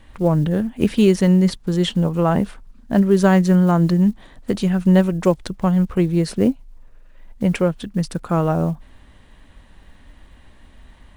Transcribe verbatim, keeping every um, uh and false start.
wonder, if he is in this position of life and resides in London, that you have never dropped upon him previously?" interrupted Mister Carlyle.